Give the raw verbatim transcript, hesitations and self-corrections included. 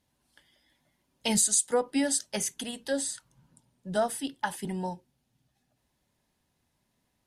En sus propios escritos, Duffy afirmó